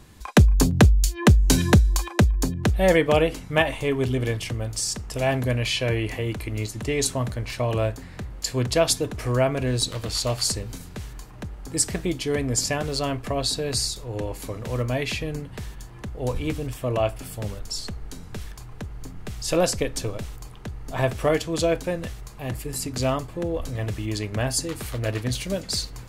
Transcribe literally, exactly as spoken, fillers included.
Hey everybody, Matt here with Livid Instruments. Today I'm going to show you how you can use the D S one controller to adjust the parameters of a soft synth. This could be during the sound design process, or for an automation, or even for live performance. So let's get to it. I have Pro Tools open, and for this example I'm going to be using Massive from Native Instruments.